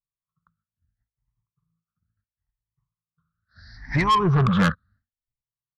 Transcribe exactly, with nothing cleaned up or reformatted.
Fuel is injected.